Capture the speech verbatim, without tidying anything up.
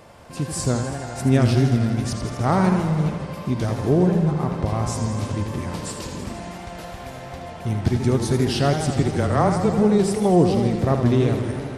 с неожиданными испытаниями и довольно опасными препятствиями. Им придется решать теперь гораздо более сложные проблемы,